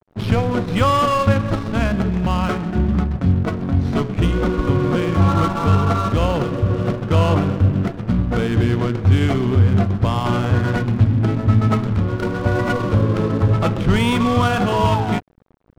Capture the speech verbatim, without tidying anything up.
Show with your lips and mine, so keep the miracles going, going, baby, we're doing fine. A dream went off.